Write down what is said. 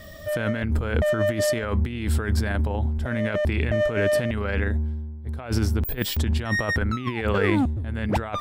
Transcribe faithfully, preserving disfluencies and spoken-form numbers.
F E M input for V C O B, for example, turning up the input attenuator, it causes the pitch to jump up immediately and then drop